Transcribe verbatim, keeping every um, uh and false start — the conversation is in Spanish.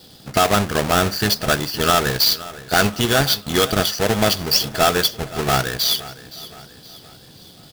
Daban romances tradicionales, cántigas y otras formas musicales populares.